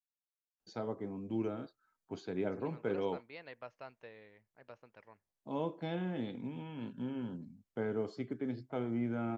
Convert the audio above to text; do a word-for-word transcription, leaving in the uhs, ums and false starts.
pensaba que en Honduras pues sería Es el que en ron, Honduras pero también hay bastante, hay bastante ron. ok, mm, mm, pero sí que tienes esta bebida